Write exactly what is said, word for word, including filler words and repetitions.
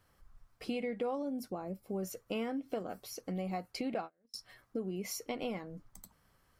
Peter Dolan's wife was Anne Phillips and they had two daughters, Louise and Anne.